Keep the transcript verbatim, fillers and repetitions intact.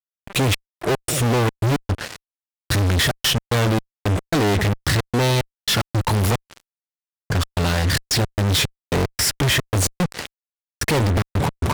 כשאוף לא יהיו חמישה שניה להתגלה כנתחיל שעה קרובה ככה לחציון של ספיישל הזה. אז כן, דיברנו קודם